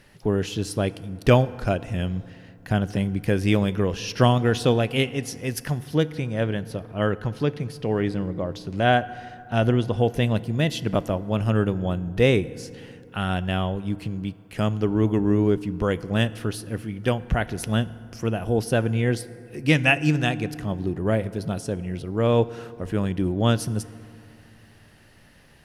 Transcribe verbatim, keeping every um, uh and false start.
where it's just like, don't cut him kind of thing because he only grows stronger. So like it, it's it's conflicting evidence or conflicting stories in regards to that. Uh, there was the whole thing, like you mentioned, about the one hundred one days. Uh, now you can become the Rougarou if you break Lent for if you don't practice Lent for that whole seven years. Again, that even that gets convoluted, right? If it's not seven years in a row, or if you only do it once in the